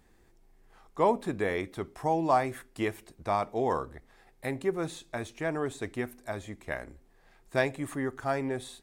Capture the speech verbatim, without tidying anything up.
Go today to pro life gift dot org and give us as generous a gift as you can. Thank you for your kindness